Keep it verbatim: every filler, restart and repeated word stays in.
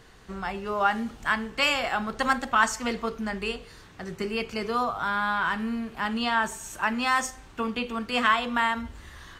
అయ్యో అన్ అంటే మొత్తం అంతా ఫాస్ట్గా వెళ్ళిపోతుందండి, అది తెలియట్లేదు. అన్యాస్ అన్యాస్ ట్వంటీ ట్వంటీ హాయ్ మ్యామ్,